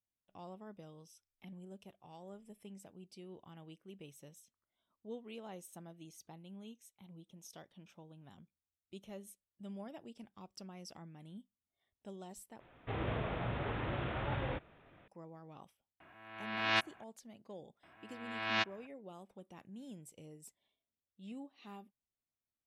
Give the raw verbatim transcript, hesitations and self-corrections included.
all of our bills and we look at all of the things that we do on a weekly basis, we'll realize some of these spending leaks and we can start controlling them. Because the more that we can optimize our money, the less that grow our wealth. And that's the ultimate goal. Because when you can grow your wealth, what that means is you have